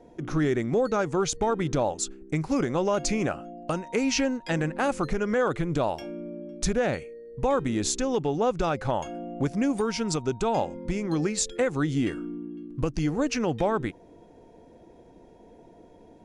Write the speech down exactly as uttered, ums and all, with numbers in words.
creating more diverse Barbie dolls, including a Latina, an Asian, and an African-American doll. Today, Barbie is still a beloved icon, with new versions of the doll being released every year. But the original Barbie